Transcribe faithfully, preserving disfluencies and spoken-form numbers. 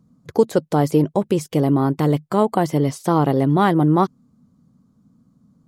kutsuttaisiin opiskelemaan tälle kaukaiselle saarelle maailman ma-